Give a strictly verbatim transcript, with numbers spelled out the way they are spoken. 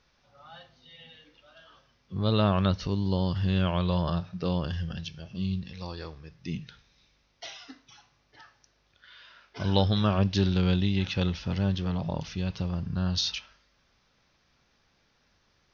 ولعنة الله على أعدائهم أجمعين إلى يوم الدين. اللهم عجل لوليك الفرج والعافية والنصر.